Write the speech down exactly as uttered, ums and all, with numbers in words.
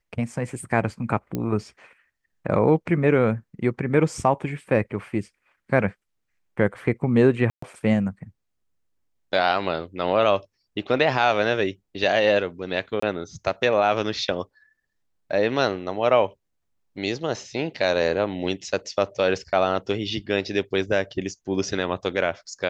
Quem são esses caras com capuz? É o primeiro. E o primeiro salto de fé que eu fiz. Cara, pior que eu fiquei com medo de errar o feno, cara. Ah, mano, na moral. E quando errava, né, velho? Já era, o boneco, mano, se tapelava no chão. Aí, mano, na moral, mesmo assim, cara, era muito satisfatório escalar na torre gigante depois daqueles pulos cinematográficos,